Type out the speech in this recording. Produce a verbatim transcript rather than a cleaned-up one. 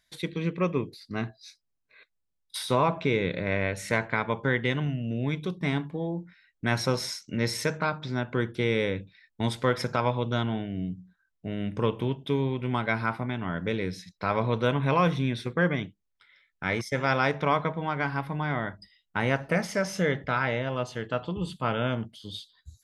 tipos de produtos, né? Só que é, você acaba perdendo muito tempo nessas, nesses setups, né? Porque vamos supor que você estava rodando um, um produto de uma garrafa menor, beleza. Estava rodando um reloginho super bem. Aí você vai lá e troca para uma garrafa maior. Aí até se acertar ela, acertar todos os parâmetros,